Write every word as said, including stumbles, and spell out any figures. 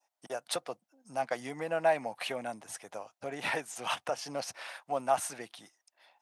いや、ちょっとなんか夢のない目標なんですけど、とりあえず私のしもうなすべき